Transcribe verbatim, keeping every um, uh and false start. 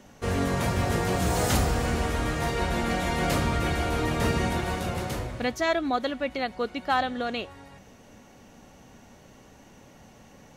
ప్రచారం మొదలుపెట్టిన కొద్ది కాలంలోనే